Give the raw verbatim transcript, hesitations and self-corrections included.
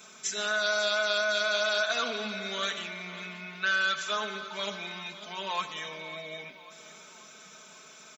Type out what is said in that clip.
نساءهم وإنا فوقهم قاهرون